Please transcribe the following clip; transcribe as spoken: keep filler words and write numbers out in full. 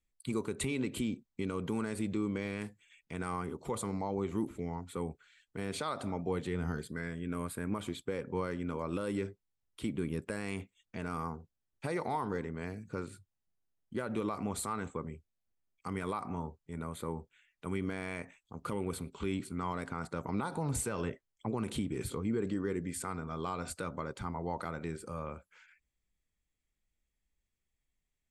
he gonna continue to keep, you know, doing as he do, man. And uh, of course, I'm always root for him. So, man, shout out to my boy Jalen Hurts, man. You know what I'm saying? Much respect, boy. You know, I love you. Keep doing your thing. And um, have your arm ready, man, because you got to do a lot more signing for me. I mean, a lot more, you know. So don't be mad. I'm coming with some cleats and all that kind of stuff. I'm not going to sell it. I'm going to keep it. So you better get ready to be signing a lot of stuff by the time I walk out of this uh